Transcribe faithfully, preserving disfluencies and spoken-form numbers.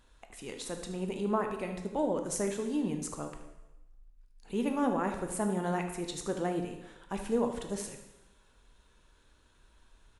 Exuge said to me that you might be going to the ball at the Social Unions Club. Leaving my wife with Semyon Alexeyev's good lady, I flew off to the zoo.